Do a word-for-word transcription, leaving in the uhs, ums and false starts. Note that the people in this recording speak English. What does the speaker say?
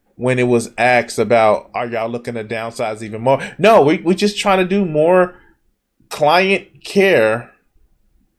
when it was asked about, are y'all looking to downsize even more? No, we, we're just trying to do more client care